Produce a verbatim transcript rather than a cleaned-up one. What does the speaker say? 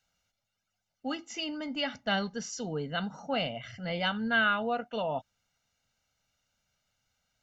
Wyt ti'n mynd i adael dy swydd am chwech neu am naw o'r gloch?